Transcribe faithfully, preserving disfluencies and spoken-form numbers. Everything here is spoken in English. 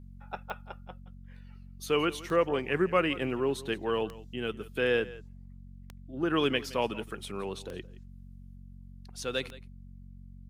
So it's troubling. Everybody in the real estate world, you know, the Fed literally makes all the difference in real estate. So they